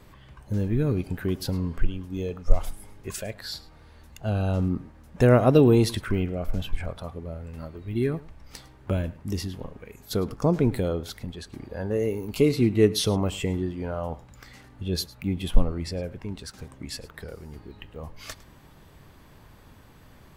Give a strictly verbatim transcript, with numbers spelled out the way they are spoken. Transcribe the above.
And there we go, we can create some pretty weird rough effects. Um, there are other ways to create roughness, which I'll talk about in another video, but this is one way. So the clumping curves can just give you that. And in case you did so much changes, you know, you just you just want to reset everything, just click reset curve and you're good to go.